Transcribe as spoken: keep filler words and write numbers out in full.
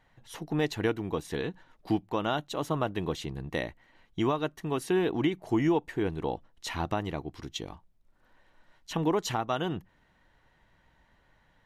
소금에 절여둔 것을 굽거나 쪄서 만든 것이 있는데 이와 같은 것을 우리 고유어 표현으로 자반이라고 부르죠. 참고로 자반은